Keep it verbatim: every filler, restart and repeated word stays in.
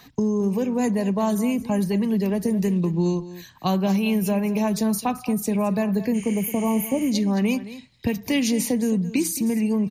ور و دربازی پرزمین و دولتن دن ببو آگاهی زارنگه ها جانس هاپکینز رابر دکن که لفرانسر جهانی پرتر جسد و بیست میلیون